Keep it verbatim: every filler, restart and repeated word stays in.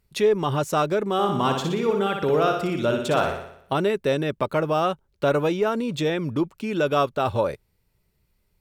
જે મહાસાગરમાં માછલીઓના ટોળાથી લલચાય, અને તેને પકડવા, તરવૈયાની જેમ ડૂબકી લગાવતા હોય.